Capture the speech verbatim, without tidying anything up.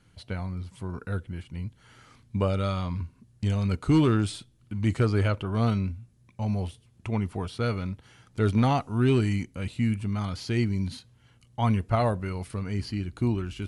down is for air conditioning. But, um, you know, in the coolers, because they have to run almost twenty-four seven, there's not really a huge amount of savings on your power bill from A C to coolers, just